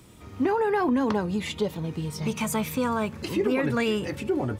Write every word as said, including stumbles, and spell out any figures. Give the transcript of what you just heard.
No, no, no, no, no. You should definitely be his name. Because I feel like, weirdly... Wanna, if you don't want to